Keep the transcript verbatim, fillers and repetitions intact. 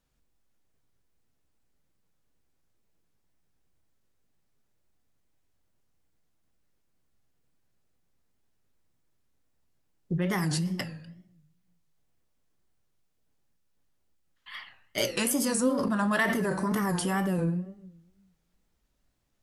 É verdade. É, esses dias o meu namorado teve a conta hackeada.